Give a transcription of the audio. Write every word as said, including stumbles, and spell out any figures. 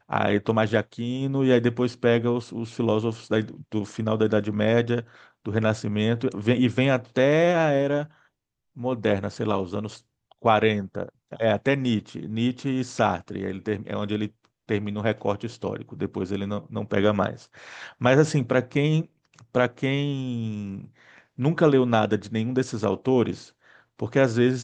Aí Tomás de Aquino, e aí depois pega os, os filósofos da- do final da Idade Média, do Renascimento, vem- e vem até a era moderna, sei lá, os anos quarenta, é, até Nietzsche, Nietzsche e Sartre, ele ter- é onde ele termina o recorte histórico, depois ele não, não pega mais. Mas assim, para quem, para quem nunca leu nada de nenhum desses autores, porque às vezes